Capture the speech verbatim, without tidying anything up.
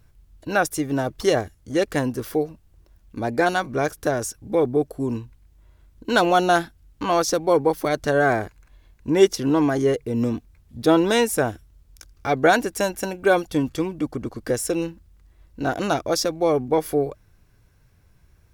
na Steven Appiah yɛ kandifo ma Ghana Black Stars bɔɔbɔ kuo na mwana na ɔhyɛ bɔɔbɔfo atare a nature no ma yɛ enum. John Mensah abrante tenten gram tuntum dukuduku kɛse na na ɔhyɛ bɔɔbɔfo